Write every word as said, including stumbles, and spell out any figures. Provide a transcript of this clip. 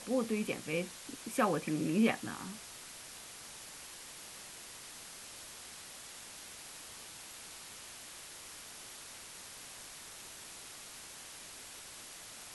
不过对于减肥效果挺明显的啊。